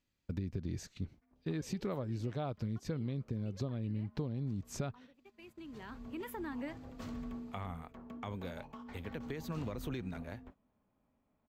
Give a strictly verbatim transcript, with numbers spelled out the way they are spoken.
dei tedeschi. E si trova dislocato inizialmente nella zona di Mentone e Nizza. Ah, அவங்க என்கிட்ட பேசணும்னு வர சொல்லியிருந்தாங்க.